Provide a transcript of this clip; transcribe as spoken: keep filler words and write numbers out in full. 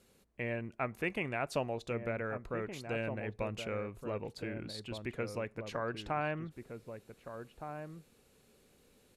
And I'm thinking that's almost a better approach than a bunch of level twos, just because like the charge time, because like the charge time